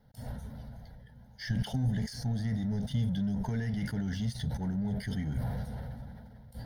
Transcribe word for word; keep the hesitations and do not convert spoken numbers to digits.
Je trouve l'exposé des motifs de nos collègues écologistes pour le moins curieux.